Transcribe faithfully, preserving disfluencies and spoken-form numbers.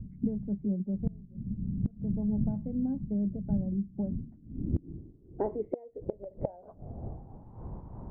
de ochocientos euros, porque como pasen más deben de pagar impuestos. Así sea el mercado.